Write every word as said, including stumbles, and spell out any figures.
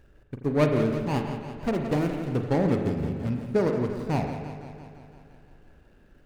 If the weather is hot, cut a gash to the bone of the meat and fill it with salt.